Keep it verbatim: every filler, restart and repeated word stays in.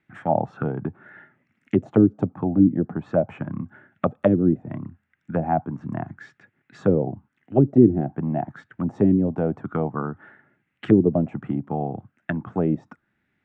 falsehood, it starts to pollute your perception of everything that happens next. So, what did happen next when Samuel Doe took over, killed a bunch of people, and placed